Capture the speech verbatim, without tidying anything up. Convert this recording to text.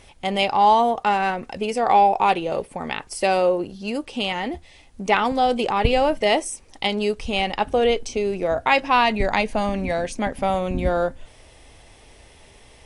And they all, um, these are all audio formats. So you can download the audio of this and you can upload it to your iPod, your iPhone, your smartphone, your